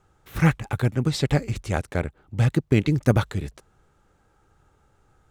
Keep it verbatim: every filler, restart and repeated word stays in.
پھرٹھ! اگر نہٕ بہٕ سیٹھاہ احتیاط کرٕ بہٕ ہیکہٕ پینٹنگ تباہ کٔرتھ۔